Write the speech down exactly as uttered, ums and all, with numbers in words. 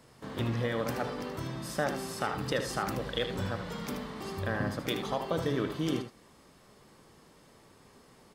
Intel นะครับ แซด สามเจ็ดสามหกเอฟ นะครับสปีดคล็อกก็จะอยู่ที่